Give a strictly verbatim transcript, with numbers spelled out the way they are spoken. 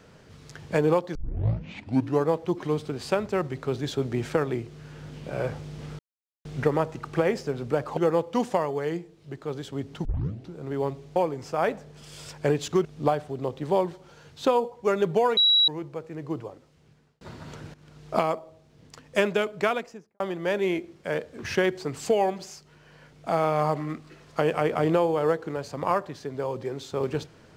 And a lot is good. We are not too close to the center because this would be a fairly uh, dramatic place. There's a black hole. We are not too far away because this would be too good and we want all inside. And it's good. Life would not evolve. So we're in a boring neighborhood, but in a good one. Uh, and the galaxies come in many uh, shapes and forms. Um, I, I, I know I recognize some artists in the audience, so just